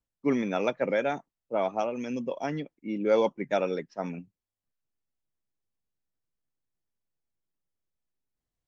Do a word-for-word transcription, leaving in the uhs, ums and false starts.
culminar la carrera, trabajar al menos dos años y luego aplicar al examen.